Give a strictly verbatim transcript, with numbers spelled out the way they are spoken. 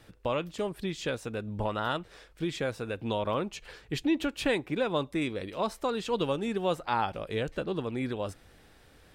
paradicsom, frissen szedett banán, frissen szedett narancs, és nincs ott senki, le van téve egy asztal, és oda van írva az ára, érted? Oda van írva az